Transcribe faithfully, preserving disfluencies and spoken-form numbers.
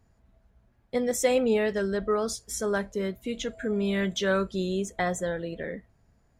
In the same year, the Liberals selected future Premier Joe Ghiz as their leader.